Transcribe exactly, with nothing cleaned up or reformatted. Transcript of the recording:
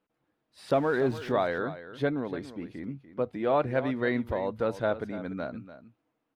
Summer is drier, generally speaking, but the odd heavy rainfall does happen even then.